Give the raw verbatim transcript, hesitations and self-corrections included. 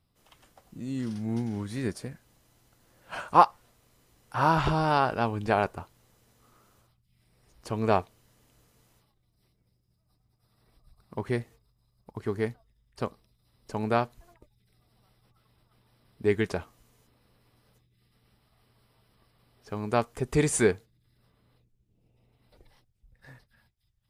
이 뭐, 뭐지 대체? 아! 아하, 나 뭔지 알았다. 정답. 오케이. 오케이, 오케이. 정, 정답. 네 글자. 정답, 테트리스.